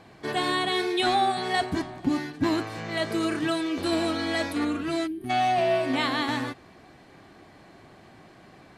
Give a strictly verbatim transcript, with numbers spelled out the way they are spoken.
Taranyon, la put put put, la turlung dun, la turlung nena.